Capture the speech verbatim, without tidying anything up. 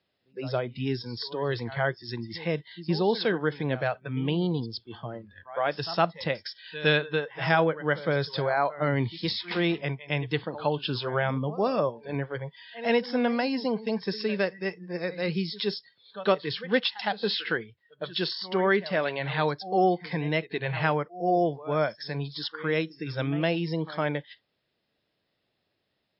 these ideas and stories and characters in his head, he's also riffing about the meanings behind it, right? The subtext, the, the how it refers to our own history and, and different cultures around the world and everything. And it's an amazing thing to see that, that, that he's just got this rich tapestry of just storytelling and how it's all connected and how it all works. And he just creates these amazing kind of